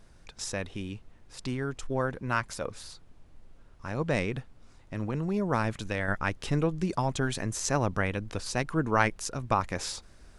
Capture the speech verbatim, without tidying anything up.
said he, steer toward Naxos. I obeyed, and when we arrived there I kindled the altars and celebrated the sacred rites of Bacchus.